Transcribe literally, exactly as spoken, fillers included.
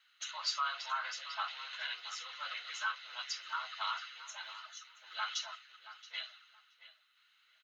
Anspruchsvollen Tagesetappen können Besucher den gesamten Nationalpark mit seinen verschiedenen Landschaften queren.